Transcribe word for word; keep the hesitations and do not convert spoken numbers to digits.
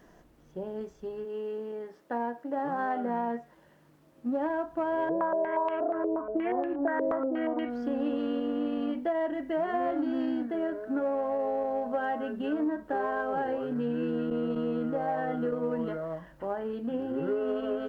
Sesi staklalias neparūpinta dirbsi darbelį tik nuvarginta, oi lilė liulė, oi lilė.